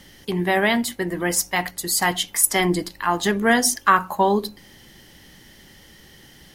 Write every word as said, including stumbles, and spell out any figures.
Invariants with respect to such extended algebras are called